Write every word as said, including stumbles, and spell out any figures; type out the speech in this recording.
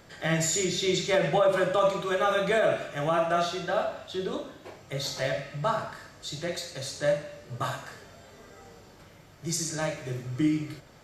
And she, she, she had a boyfriend talking to another girl. And what does she do? She do? A step back. She takes a step back. This is like the big